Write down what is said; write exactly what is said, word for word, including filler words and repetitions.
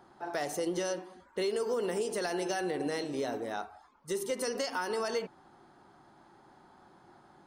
passenger ट्रेनों को नहीं चलाने का निर्णय लिया गया, जिसके चलते आने वाले